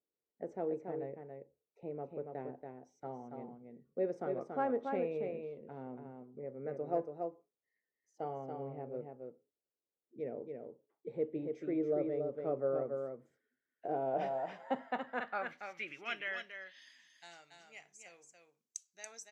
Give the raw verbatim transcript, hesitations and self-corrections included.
That's how we kind of kind of came up, came with, up that with that song. song. And, and we have a song have about a song climate, climate change. change. Um, um, we have a mental have health, mental health song. song. We have, we a, have a, you know, you know, hippie, hippie tree loving cover, cover of, of, uh, of Stevie Wonder. Wonder. Um, um, yeah, so, yeah, so that was